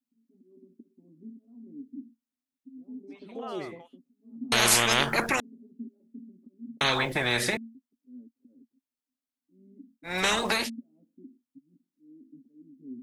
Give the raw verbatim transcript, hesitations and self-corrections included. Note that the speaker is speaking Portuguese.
É pra ela entender assim? Não deixa